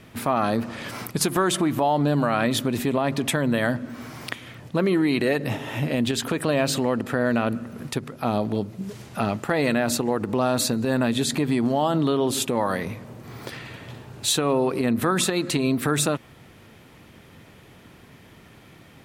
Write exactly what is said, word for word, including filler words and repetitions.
five. It's a verse we've all memorized, but if you'd like to turn there, let me read it and just quickly ask the Lord to pray, and I'll to, uh, we'll uh, pray and ask the Lord to bless, and then I just give you one little story. So in verse eighteen, First